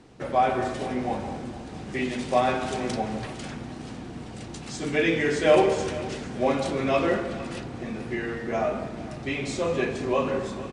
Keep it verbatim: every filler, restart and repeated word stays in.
five, verse twenty-one. Ephesians five, twenty-one. Submitting yourselves one to another in the fear of God, being subject to others